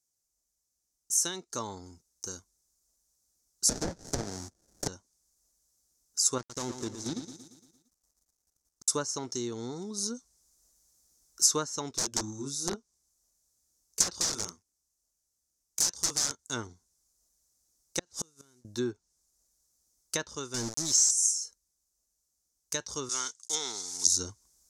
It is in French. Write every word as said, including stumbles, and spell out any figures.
cinquante, soixante, soixante-dix, soixante et onze, soixante-douze, quatre-vingts, quatre-vingt-un, quatre-vingt-deux, quatre-vingt-dix, quatre-vingt-onze,